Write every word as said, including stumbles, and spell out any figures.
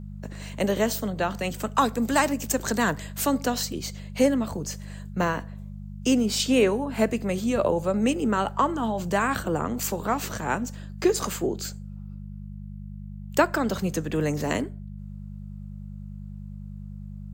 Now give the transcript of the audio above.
En de rest van de dag denk je van, oh, ik ben blij dat ik het heb gedaan. Fantastisch, helemaal goed. Maar initieel heb ik me hierover minimaal anderhalf dagen lang voorafgaand kut gevoeld. Dat kan toch niet de bedoeling zijn?